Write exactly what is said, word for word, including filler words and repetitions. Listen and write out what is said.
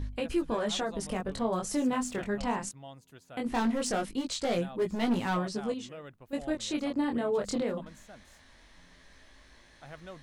A pupil as sharp as Capitola soon mastered her task, and found herself each day with many hours of leisure, with which she did not know what to do.